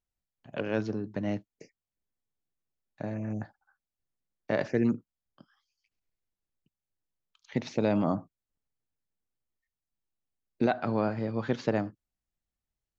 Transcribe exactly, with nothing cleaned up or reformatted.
غزل البنات. آه آه فيلم خير في سلامة. اه لا، هو هي هو خير في سلامة.